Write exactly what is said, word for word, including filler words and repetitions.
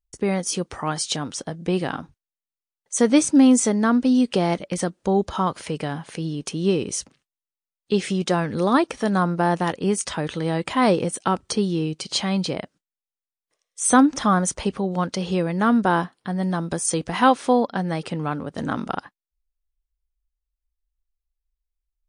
experience your price jumps are bigger. So this means the number you get is a ballpark figure for you to use. If you don't like the number, that is totally okay. It's up to you to change it. Sometimes people want to hear a number and the number's super helpful and they can run with the number.